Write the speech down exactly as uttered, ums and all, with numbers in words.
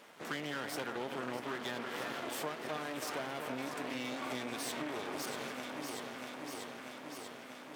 Premier, I've said it over and over again, frontline staff need to be in the schools.